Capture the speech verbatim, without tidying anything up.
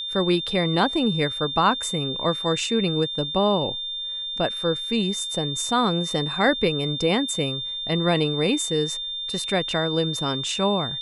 For we care nothing here for boxing or for shooting with the bow, but for feasts and songs and harping and dancing and running races to stretch our limbs on shore.